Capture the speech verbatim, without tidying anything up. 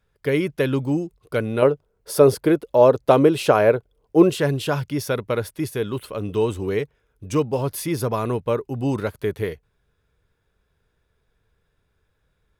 کئی تیلگو، کنڑ، سنسکرت اور تامل شاعر ان شہنشاہ کی سرپرستی سے لطف اندوز ہوئے جو بہت سی زبانوں پر عبور رکھتے تھے۔